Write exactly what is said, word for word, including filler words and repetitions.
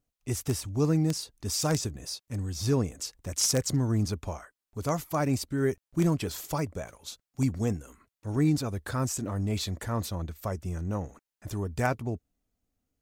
It's this willingness, decisiveness, and resilience that sets Marines apart. With our fighting spirit, we don't just fight battles, we win them. Marines are the constant our nation counts on to fight the unknown. And through adaptable